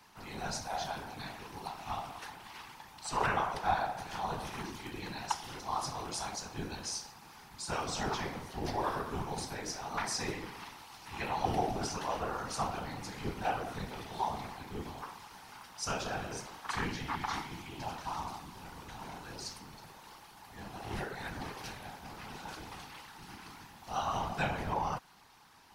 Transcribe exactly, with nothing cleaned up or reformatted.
D N S dash admin at google dot com. So right off the bat, how do you view D N S? There's lots of other sites that do this. So searching for Google space L L C, you get a whole list of other subdomains that you would never think of belonging to Google, such as two G G P P dot com, whatever the hell it is. You know, here and um, then we go on.